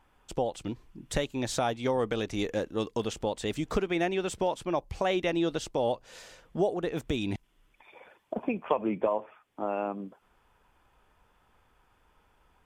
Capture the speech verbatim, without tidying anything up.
sportsman, taking aside your ability at other sports, if you could have been any other sportsman or played any other sport, what would it have been? I think probably golf. Um,